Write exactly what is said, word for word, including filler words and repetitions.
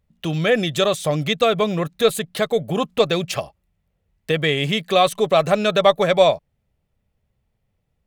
ତୁମେ ନିଜର ସଙ୍ଗୀତ ଏବଂ ନୃତ୍ୟ ଶିକ୍ଷାକୁ ଗୁରୁତ୍ୱ ଦେଉଛ, ତେବେ ଏହି କ୍ଲାସ୍‌କୁ ପ୍ରାଧାନ୍ୟ ଦେବାକୁ ହେବ।